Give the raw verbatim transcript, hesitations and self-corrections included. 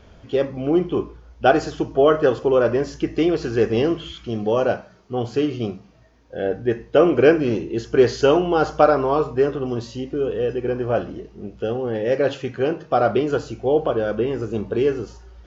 que é muito dar esse suporte aos coloradenses que tenham esses eventos, que embora não sejam é, de tão grande expressão, mas para nós dentro do município é de grande valia. Então é gratificante, parabéns à Sicol, parabéns às empresas